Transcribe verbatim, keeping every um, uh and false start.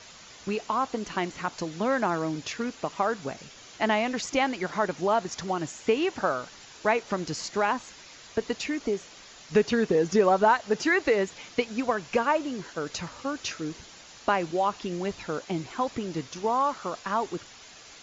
We oftentimes have to learn our own truth the hard way. And I understand that your heart of love is to want to save her, right, from distress. But the truth is, the truth is, do you love that? The truth is that you are guiding her to her truth by walking with her and helping to draw her out with